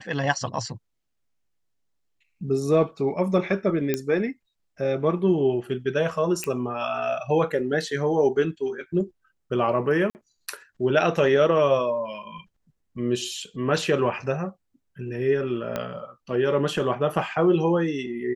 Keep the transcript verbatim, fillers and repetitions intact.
ايه اللي هيحصل اصلا. بالظبط. وافضل حته بالنسبه لي آه، برضو في البدايه خالص، لما هو كان ماشي هو وبنته وابنه بالعربيه، ولقى طياره مش ماشيه لوحدها، اللي هي الطياره ماشيه لوحدها، فحاول هو ي-